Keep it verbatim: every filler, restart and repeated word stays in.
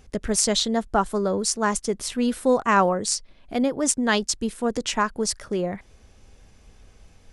The procession of buffaloes lasted three full hours, and it was night before the track was clear.